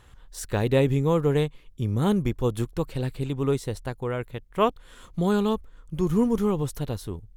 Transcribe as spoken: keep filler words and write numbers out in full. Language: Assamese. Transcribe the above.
স্কাইডাইভিঙৰ দৰে ইমান বিপদযুক্ত খেলা খেলিবলৈ চেষ্টা কৰাৰ ক্ষেত্ৰত মই অলপ দোধোৰ-মোধোৰ অৱস্থাত আছোঁ।